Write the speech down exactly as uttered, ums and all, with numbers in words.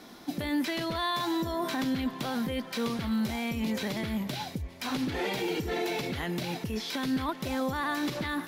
Mpenzi wangu hanipa vitu amazing, amazing. Na nikisha nokewa na